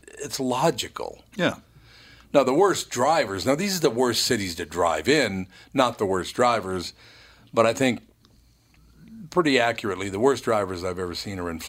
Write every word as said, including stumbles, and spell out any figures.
it's logical. Yeah. Now, the worst drivers, now these are the worst cities to drive in, not the worst drivers, but I think pretty accurately, the worst drivers I've ever seen are in